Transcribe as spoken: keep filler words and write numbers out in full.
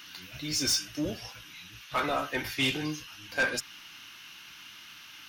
Dieses Buch Anna empfehlen, da es